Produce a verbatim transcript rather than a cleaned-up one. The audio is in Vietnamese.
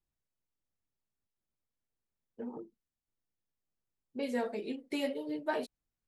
Đúng. Bây giờ phải ưu tiên những cái vậy.